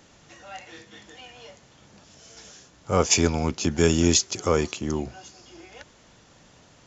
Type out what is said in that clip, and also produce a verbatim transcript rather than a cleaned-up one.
афина у тебя есть ай кью